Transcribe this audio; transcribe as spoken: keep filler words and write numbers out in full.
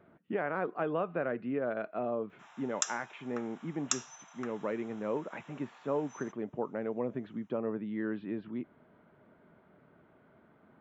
Yeah, and I, I love that idea of, you know, actioning, even just, you know, writing a note, I think is so critically important. I know one of the things we've done over the years is we